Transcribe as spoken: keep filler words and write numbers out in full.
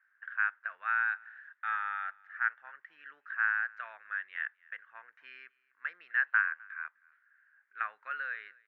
นะครับแต่ว่าอ่าทางห้องที่ลูกค้าจองมาเนี่ยเป็นห้องที่ไม่มีหน้าต่างครับเราก็เลย